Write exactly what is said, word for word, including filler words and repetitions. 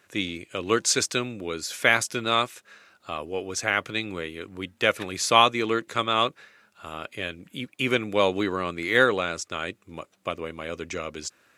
the alert system was fast enough, uh, what was happening. We, we definitely saw the alert come out. Uh, and e- even while we were on the air last night, my, by the way, my other job is